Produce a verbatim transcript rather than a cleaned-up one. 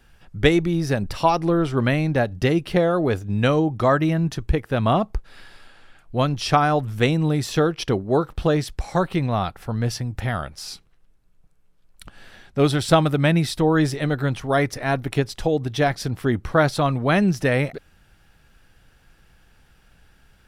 Babies and toddlers remained at daycare with no guardian to pick them up. One child vainly searched a workplace parking lot for missing parents. Those are some of the many stories immigrants' rights advocates told the Jackson Free Press on Wednesday.